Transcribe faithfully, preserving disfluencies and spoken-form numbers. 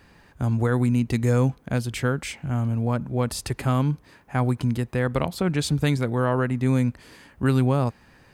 um, where we need to go as a church um, and what, what's to come, how we can get there, but also just some things that we're already doing really well.